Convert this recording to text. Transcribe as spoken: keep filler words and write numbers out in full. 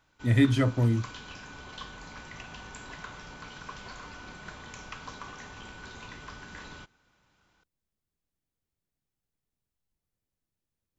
É rede de apoio.